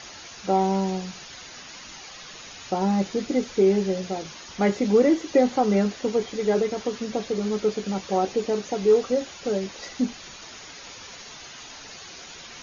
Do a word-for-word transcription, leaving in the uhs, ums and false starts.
Bah, bah, que tristeza, hein, Bárbara? Mas segura esse pensamento que eu vou te ligar daqui a pouquinho, tá chegando uma pessoa aqui na porta e eu quero saber o restante.